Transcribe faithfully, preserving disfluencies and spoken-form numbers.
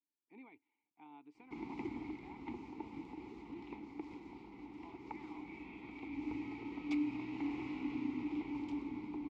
Anyway, uh, the center.